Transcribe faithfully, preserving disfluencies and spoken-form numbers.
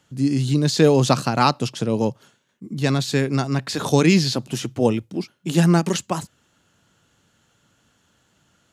γίνεσαι ο Ζαχαράτος, ξέρω εγώ, για να, σε, να, να ξεχωρίζεις από τους υπόλοιπους, για να προσπαθείς